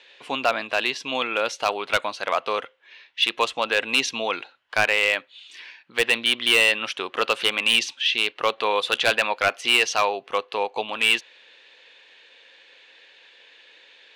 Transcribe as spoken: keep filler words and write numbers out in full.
fundamentalismul ăsta ultraconservator și postmodernismul care vede în Biblie, nu știu, protofeminism și proto-socialdemocrație sau proto-comunism,